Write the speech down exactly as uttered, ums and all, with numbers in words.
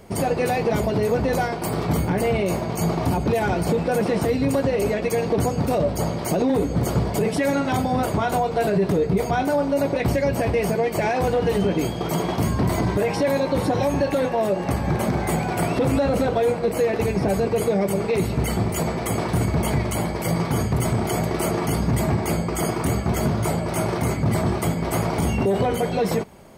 केलाय ग्रामदैवतेला आणि आपल्या सुंदर अशा शैलीमध्ये या ठिकाणी तो पंख हलवून प्रेक्षकांना नाम मानवंदना देतोय। ही मानवंदना प्रेक्षकांसाठी, सर्वांनी टाळ्या वाजवून त्याच्यासाठी प्रेक्षकांना तो सलाम देतोय। मग सुंदर असं मयूर नृत्य या ठिकाणी सादर करतोय हा मंगेश। कोकण म्हटलं